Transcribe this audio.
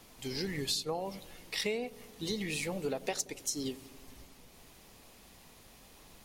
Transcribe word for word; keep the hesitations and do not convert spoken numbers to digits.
de Julius Lange crée l'illusion de la perspective.